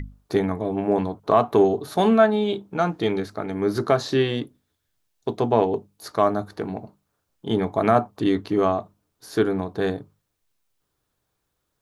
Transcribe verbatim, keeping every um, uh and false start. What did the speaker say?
ていうのが思うのと、あと、そんなに、なんて言うんですかね、難しい言葉を使わなくてもいいのかなっていう気はするので